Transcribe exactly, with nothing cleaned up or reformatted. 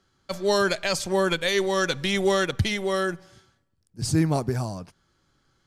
F word, an S word, an A word, a B word, a P word. The C might be hard.